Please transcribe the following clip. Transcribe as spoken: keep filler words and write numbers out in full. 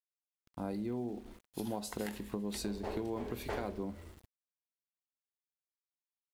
Aí eu vou mostrar aqui para vocês aqui o amplificador.